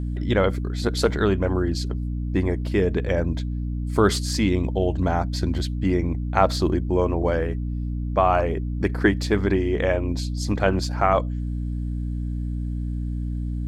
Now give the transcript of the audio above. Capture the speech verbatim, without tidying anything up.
You know, I've such early memories of being a kid and first seeing old maps and just being absolutely blown away by the creativity and sometimes how